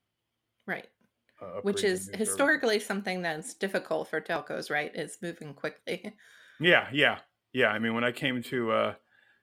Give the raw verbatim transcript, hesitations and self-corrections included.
Right. Uh, Which is historically service. Something that's difficult for telcos, right? Is moving quickly. Yeah, yeah, yeah. I mean, when I came to uh,